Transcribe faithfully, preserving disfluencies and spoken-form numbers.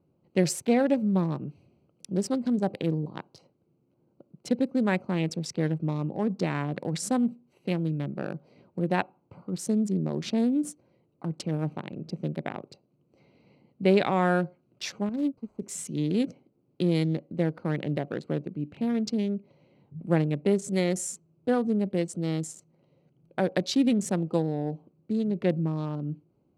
They're scared of mom. This one comes up a lot. Typically, my clients are scared of mom or dad or some family member where that person's emotions are terrifying to think about. They are trying to succeed in their current endeavors, whether it be parenting, running a business, building a business, a- achieving some goal, being a good mom,